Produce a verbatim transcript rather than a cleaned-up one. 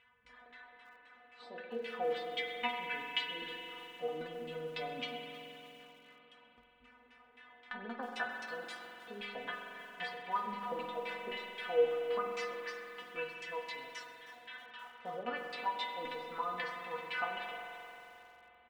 So it falls into every cave or new dungeon. Another substance, ether, has a boiling point of forty-four point six degrees Celsius. Although its flash point is minus forty-five